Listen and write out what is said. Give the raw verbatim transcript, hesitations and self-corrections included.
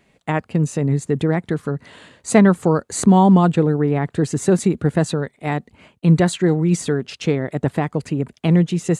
Atkinson, who's the director for Center for Small Modular Reactors, associate professor at Industrial Research Chair at the Faculty of Energy Systems